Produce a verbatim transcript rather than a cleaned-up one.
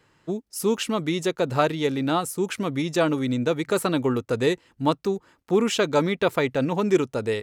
ಅವು ಸೂಕ್ಷ್ಮಬೀಜಕಧಾರಿಯಲ್ಲಿನ ಸೂಕ್ಷ್ಮಬೀಜಾಣುವಿನಿಂದ ವಿಕಸನಗೊಳ್ಳುತ್ತದೆ ಮತ್ತು ಪುರುಷ ಗಮೀಟಫೈಟ್ ಅನ್ನು ಹೊಂದಿರುತ್ತದೆ.